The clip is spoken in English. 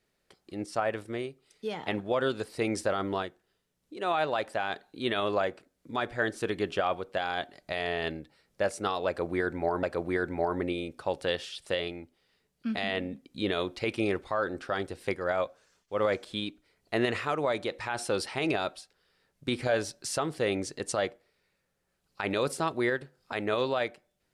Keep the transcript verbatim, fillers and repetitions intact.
inside of me. Yeah. And what are the things that I'm like, you know, I like that. You know, like my parents did a good job with that, and that's not like a weird Mormon, like a weird Mormon-y cultish thing. Mm-hmm. And, you know, taking it apart and trying to figure out what do I keep, and then how do I get past those hangups? Because some things, it's like, I know it's not weird. I know, like,